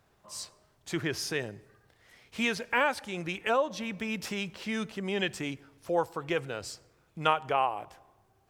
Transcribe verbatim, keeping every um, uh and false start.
to his sin. He is asking the L G B T Q community for forgiveness, not God.